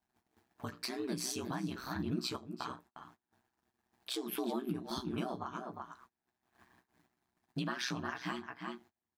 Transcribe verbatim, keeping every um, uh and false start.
我真的喜欢你很久吧，就做我女朋友吧。你把手拿开，拿开。